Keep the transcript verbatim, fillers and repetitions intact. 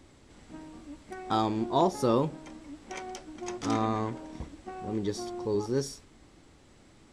Um, also, uh, let me just close this.